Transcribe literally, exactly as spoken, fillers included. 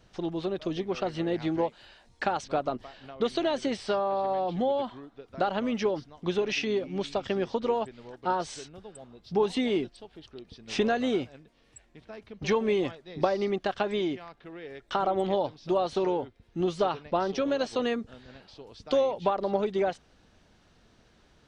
فوتبالبازان تاجیک باشه از جنایت دیم را کسب کردند. دوستان عزیز، ما در همین جا گزارش مستقیم خود را از بازی فینالی جام بین منطقوی قهرمان‌ها دو هزار و نوزده به انجام می‌رسانیم. تا برنامه‌های دیگر